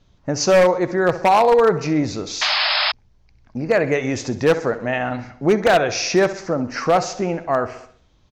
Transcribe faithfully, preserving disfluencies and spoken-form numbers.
And so if you're a follower of Jesus, you got to get used to different, man. We've got to shift from trusting our